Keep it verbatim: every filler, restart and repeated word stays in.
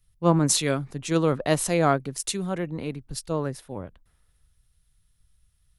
Well, monsieur, the jeweler of S A R gives two hundred eighty pistoles for it.